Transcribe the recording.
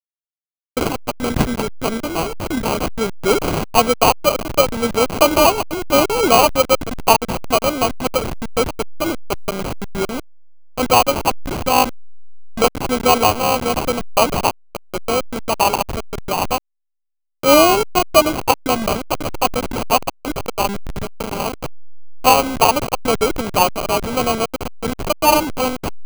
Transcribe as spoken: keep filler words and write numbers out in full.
Also dafür ist es ja sowieso schon da, so, ja, wir wissen gar nicht können, manchmal ist es ein bisschen viel. Und dadurch hat sich dann wirklich sehr lange, wir sind dann abgeschüttet, mittlerweile achtzig Jahre. Und natürlich auch der Mensch, das hat sich mit Amsterdam gehört. Ähm, damit auch eine Lösung weiter, da sind wir dann wirklich insgesamt und